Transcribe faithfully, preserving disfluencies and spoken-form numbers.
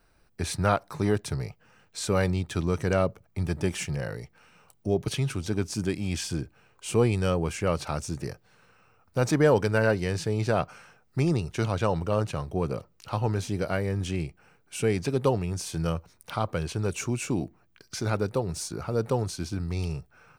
It's not clear to me, so I need to look it up in the dictionary. 我不清楚这个字的意思，所以呢，我需要查字典。那这边我跟大家延伸一下 meaning， 就好像我们刚刚讲过的，它后面是一个 ing， 所以这个动名词呢，它本身的出处是它的动词，它的动词是 mean，